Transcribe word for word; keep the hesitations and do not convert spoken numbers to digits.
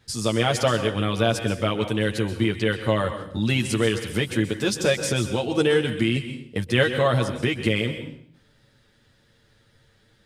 This is, I mean, I started it when I was asking about what the narrative will be if Derek Carr leads the Raiders to victory, but this text says, what will the narrative be if Derek Carr has a big game